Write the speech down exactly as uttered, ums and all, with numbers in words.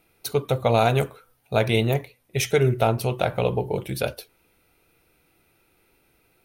Kapaszkodtak a lányok, legények, és körültáncolták a lobogó tüzet.